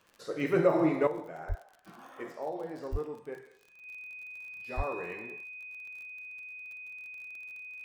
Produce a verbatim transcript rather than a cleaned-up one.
So even though we know that, it's always a little bit jarring